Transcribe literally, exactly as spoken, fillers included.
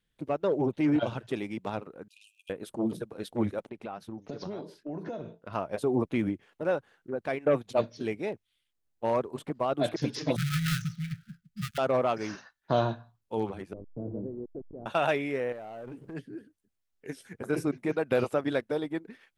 के बाद ना उड़ती हुई बाहर चलेगी, बाहर स्कूल से, स्कूल के अपनी क्लासरूम के सच में बाहर। उड़कर? हाँ ऐसे उड़ती हुई, मतलब काइंड ऑफ जंप अच्छा लेके, और उसके बाद उसके अच्छा पीछे अच्छा पीछे कार और आ गई। हाँ ओ भाई साहब, हाँ, ये तो क्या ही है यार। ऐसे सुन के ना डर सा भी लगता है, लेकिन